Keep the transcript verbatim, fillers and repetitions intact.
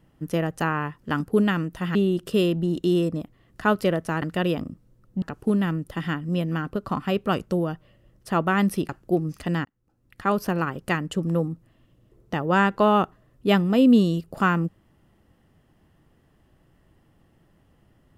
เจรจาหลังผู้นำทหาร ดี เค บี เอ เนี่ยเข้าเจรจากะเหรี่ยงกับผู้นำทหารเมียนมาเพื่อขอให้ปล่อยตัวชาวบ้านสี่จับกลุ่มขณะเข้าสลายการชุมนุมแต่ว่าก็ยังไม่มีความ